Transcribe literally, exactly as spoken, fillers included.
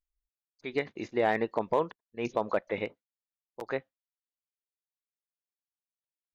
ठीक है, इसलिए आयनिक कंपाउंड नहीं फॉर्म करते हैं। ओके।